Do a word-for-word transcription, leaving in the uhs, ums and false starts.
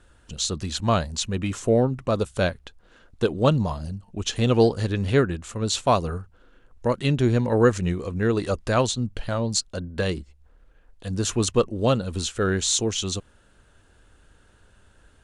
of these minds may be formed by the fact that one mine, which Hannibal had inherited from his father, brought into him a revenue of nearly a thousand pounds a day, and this was but one of his various sources of